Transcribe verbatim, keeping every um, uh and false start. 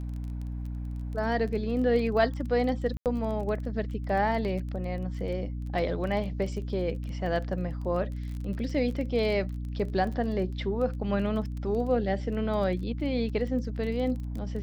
Claro, qué lindo. Igual se pueden hacer como huertos verticales, poner, no sé, hay algunas especies que, que se adaptan mejor. Incluso he visto que, que plantan lechugas como en unos tubos, le hacen unos hoyitos y crecen súper bien. No sé